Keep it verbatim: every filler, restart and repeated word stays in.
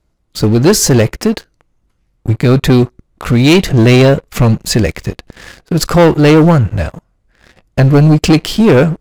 So with this selected, we go to create layer from selected. So it's called layer one now. And when we click here,